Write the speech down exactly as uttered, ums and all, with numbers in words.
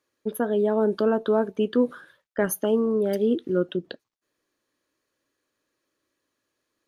Dantza gehiago antolatuak ditu gaztainari lotuta.